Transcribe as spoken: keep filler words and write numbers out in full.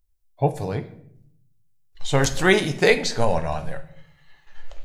hopefully. So there's three things going on there.